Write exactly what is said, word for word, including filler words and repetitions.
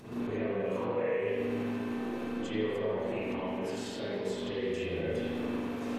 We have a geothermal heat pump with a single stage unit.